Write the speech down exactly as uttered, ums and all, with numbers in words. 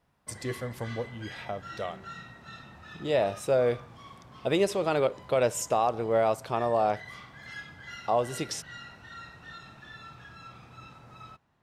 It's different from what you have done. Yeah, so I think that's what kind of got, got us started, where I was kind of like, I was just ex-